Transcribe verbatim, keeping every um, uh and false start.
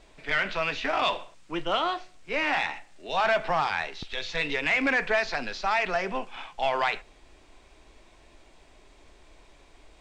Appearance on the show. With us? Yeah. What a prize. Just send your name and address and the side label, or write